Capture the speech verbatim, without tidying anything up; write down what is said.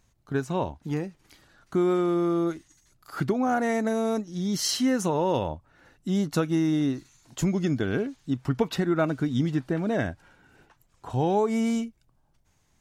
그래서 예. 그 그동안에는 이 시에서 이 저기 중국인들 이 불법 체류라는 그 이미지 때문에 거의